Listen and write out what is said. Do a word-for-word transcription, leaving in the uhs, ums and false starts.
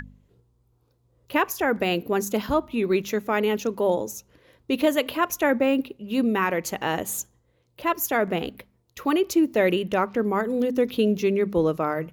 Capstar Bank wants to help you reach your financial goals because at Capstar Bank, you matter to us. Capstar Bank, twenty-two thirty Doctor Martin Luther King Junior Boulevard,